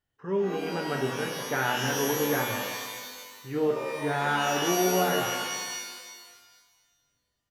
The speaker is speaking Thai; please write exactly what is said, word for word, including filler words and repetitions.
พรุ่งนี้มันมาดูราชการนะรู้หรือยังหยุดยาวด้วย